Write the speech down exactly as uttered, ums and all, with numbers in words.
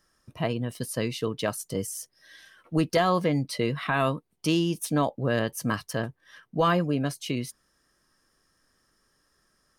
campaigner for social justice. We delve into how deeds, not words, matter, why we must choose